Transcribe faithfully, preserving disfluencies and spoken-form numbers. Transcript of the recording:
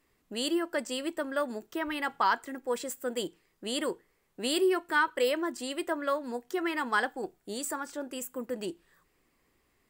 వీరి యొక్క జీవితంలో ముఖ్యమైన పాత్రను పోషిస్తుంది. వీరు వీరి యొక్క ప్రేమ జీవితంలో ముఖ్యమైన మలుపు ఈ సంవత్సరం తీసుకుంటుంది.